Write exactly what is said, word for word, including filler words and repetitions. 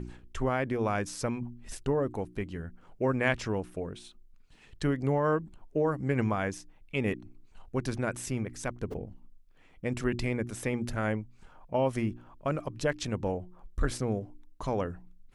to idealize some historical figure or natural force, to ignore or minimize in it what does not seem acceptable, and to retain at the same time all the unobjectionable personal color